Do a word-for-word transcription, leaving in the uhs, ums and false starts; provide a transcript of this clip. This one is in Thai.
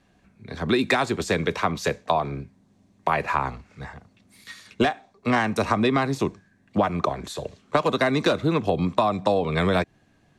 นะครับและอีก เก้าสิบเปอร์เซ็นต์ ไปทำเสร็จตอนปลายทางนะฮะและงานจะทำได้มากที่สุดวันก่อนส่งปรากฏการณ์นี้เกิดขึ้นกับผมตอนโตเหมือนกันเวลา